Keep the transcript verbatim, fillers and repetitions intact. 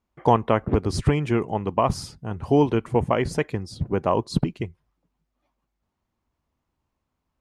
contact with a stranger on the bus and hold it for five seconds without speaking.